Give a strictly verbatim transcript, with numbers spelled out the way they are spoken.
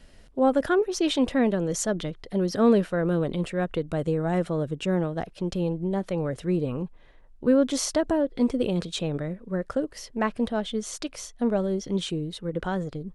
While the conversation turned on this subject and was only for a moment interrupted by the arrival of a journal that contained nothing worth reading, we will just step out into the antechamber where cloaks, macintoshes, sticks, umbrellas, and shoes were deposited.